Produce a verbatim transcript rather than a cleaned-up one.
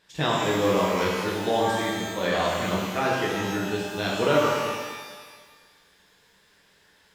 talent they rode up with. There's a long season to play out. You know, guys get injured, this and that, whatever.